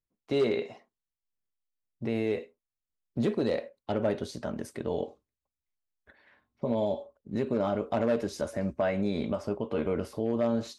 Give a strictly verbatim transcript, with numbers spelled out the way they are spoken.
で、で、塾でアルバイトしてたんですけど、その、塾のアル、アルバイトした先輩に、まあそういうことをいろいろ相談し